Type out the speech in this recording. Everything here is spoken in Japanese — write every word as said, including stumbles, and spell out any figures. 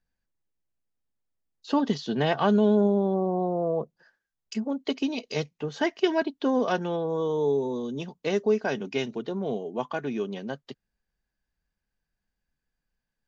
そうですね。あの、基本的に、えっと、最近割と、あの、にほ英語以外の言語でも分かるようにはなって